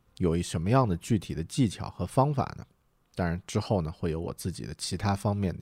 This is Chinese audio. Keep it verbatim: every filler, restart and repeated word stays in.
有一什么样的具体的技巧和方法呢？当然之后呢会有我自己的其他方面的